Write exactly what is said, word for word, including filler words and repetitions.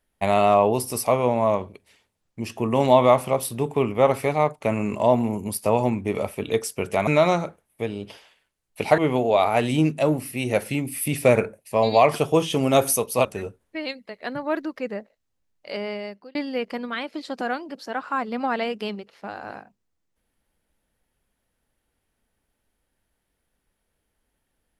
يعني انا وسط اصحابي هما مش كلهم اه بيعرفوا يلعبوا سودوكو، اللي بيعرف يلعب كان اه مستواهم بيبقى في الاكسبرت، يعني ان انا في ال... في الحاجه بيبقوا عاليين قوي فيها، في في فرق، فما مم. بعرفش اخش منافسه بصراحه كده. فهمتك، انا برضو كده. آه كل اللي كانوا معايا في الشطرنج بصراحة علموا عليا جامد. ف